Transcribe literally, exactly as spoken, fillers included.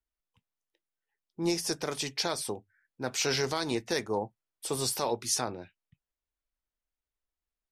Nie chcę tracić czasu na przeżywanie tego, co zostało opisane